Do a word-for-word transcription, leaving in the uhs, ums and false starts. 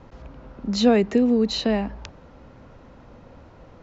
джой ты лучшая